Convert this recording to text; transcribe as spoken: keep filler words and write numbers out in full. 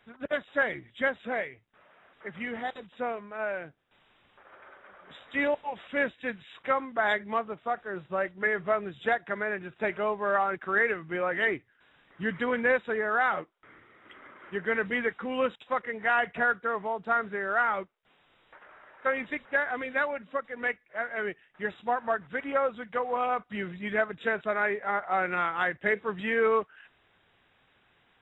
let's say, just say, if you had some uh, steel-fisted scumbag motherfuckers like Mayor Von this Jet come in and just take over on creative and be like, hey, you're doing this or you're out. You're going to be the coolest fucking guy character of all times or you're out. Don't you think that, I mean, that would fucking make, I mean, your Smart Mark videos would go up. You'd, you'd have a chance on I on uh, I pay-per-view.